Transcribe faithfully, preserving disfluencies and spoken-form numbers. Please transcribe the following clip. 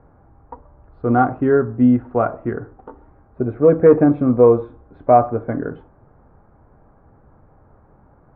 So not here, B flat here. So just really pay attention to those spots of the fingers.